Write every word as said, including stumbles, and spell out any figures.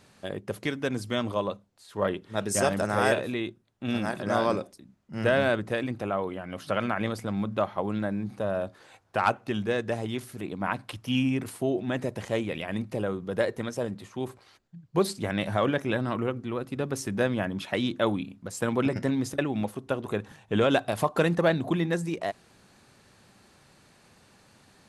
التفكير ده نسبيا غلط شويه. ما يعني بالظبط، انا عارف بيتهيألي انا امم عارف ان هو لا، غلط. امم ده بيتهيألي انت لو يعني لو اشتغلنا عليه مثلا مده وحاولنا ان انت تعدل ده ده هيفرق معاك كتير فوق ما تتخيل. يعني انت لو بدأت مثلا تشوف، بص يعني هقول لك اللي انا هقوله لك دلوقتي ده، بس ده يعني مش حقيقي قوي، بس انا بقول لك ده المثال والمفروض تاخده كده. اللي هو لا، فكر انت بقى ان كل الناس دي